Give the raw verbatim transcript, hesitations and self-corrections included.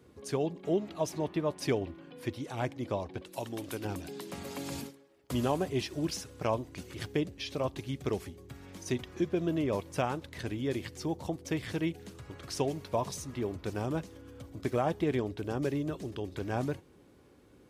und als Motivation für die eigene Arbeit am Unternehmen. Mein Name ist Urs Brandl. Ich bin Strategieprofi. Seit über einem Jahrzehnt kreiere ich zukunftssichere und gesund wachsende Unternehmen und begleite ihre Unternehmerinnen und Unternehmer